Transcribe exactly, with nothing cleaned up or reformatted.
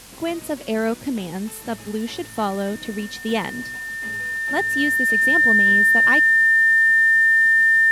sequence of arrow commands that blue should follow to reach the end. Let's use this example maze that I